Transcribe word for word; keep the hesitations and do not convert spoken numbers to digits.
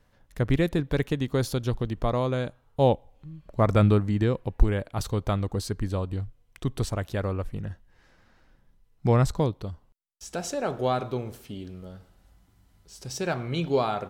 Capirete il perché di questo gioco di parole o guardando il video oppure ascoltando questo episodio. Tutto sarà chiaro alla fine. Buon ascolto. Stasera guardo un film. Stasera mi guardo